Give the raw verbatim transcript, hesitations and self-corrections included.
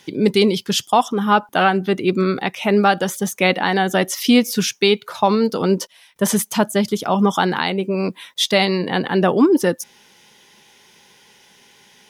mit denen ich gesprochen habe. Daran wird eben erkennbar, dass das Geld einerseits viel zu spät kommt und dass es tatsächlich auch noch an einigen Stellen an, an der Umsetzung